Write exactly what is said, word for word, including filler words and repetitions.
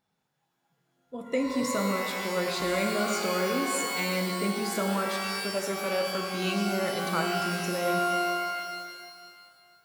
Well, thank you so much for sharing those stories. And thank you so much, Professor Feta, for being here and talking to me today.